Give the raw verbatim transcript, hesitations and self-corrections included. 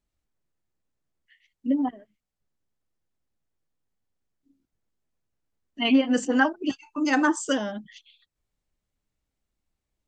Não, você você não queria comer a maçã.